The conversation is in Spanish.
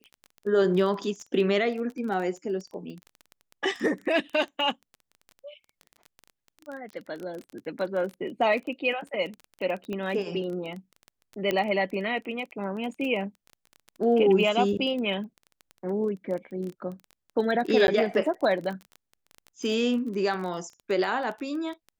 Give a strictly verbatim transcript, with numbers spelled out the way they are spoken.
Los ñoquis, primera y última vez que los comí. Madre, te pasaste, te pasaste. ¿Sabes qué quiero hacer? Pero aquí no hay ¿Qué? piña. De la gelatina de piña que mami hacía. Que Uy, hervía la sí. piña. Uy, qué rico. ¿Cómo era que Y la hacía? ella, ¿Usted se pe- acuerda? sí, digamos, pelaba la piña